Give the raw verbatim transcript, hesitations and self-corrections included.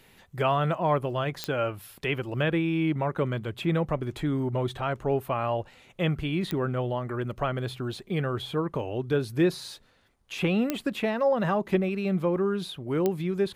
Gone are the likes of David Lametti, Marco Mendocino, probably the two most high-profile M Ps who are no longer in the Prime Minister's inner circle. Does this change the channel on how Canadian voters will view this